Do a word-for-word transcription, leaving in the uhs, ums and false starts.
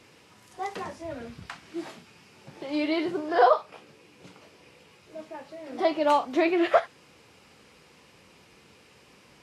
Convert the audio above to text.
That's not cinnamon. You need some milk? That's not cinnamon. Take it all, drink it all.